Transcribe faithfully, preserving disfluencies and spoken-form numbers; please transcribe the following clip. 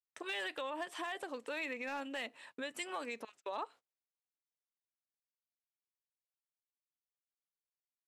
소멸될까봐 살짝 걱정이 되긴 하는데 왜 찍먹이 더 좋아?